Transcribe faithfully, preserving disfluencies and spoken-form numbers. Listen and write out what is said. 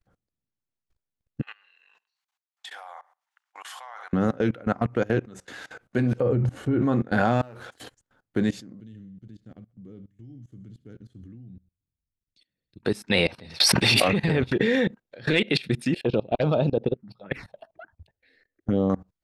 Tja, gute Frage, ne? Irgendeine Art Behältnis. Wenn äh, füllt man ja, bin ich bin ich bin ich 'ne Art, äh, Blumen bin ich Behältnis für Blumen? Du bist ne, bist du nicht. Okay. Richtig spezifisch auf einmal in der dritten Frage. Ja.